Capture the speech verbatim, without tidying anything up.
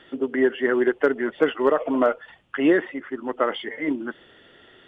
المندوبيه الجهويه للتربيه والسجل ورقم قياسي في المترشحين